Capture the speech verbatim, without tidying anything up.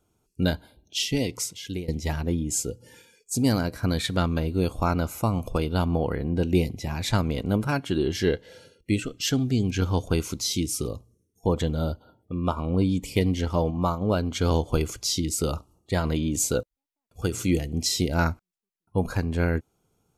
那 chicks 是脸颊的意思，字面来看呢是把玫瑰花呢放回到某人的脸颊上面，那么它指的是比如说生病之后恢复气色，或者呢忙了一天之后忙完之后恢复气色，这样的意思，恢复元气啊。我们看这儿